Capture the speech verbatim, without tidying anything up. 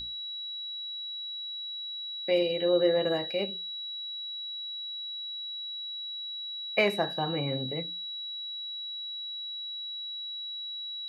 pero de verdad que exactamente.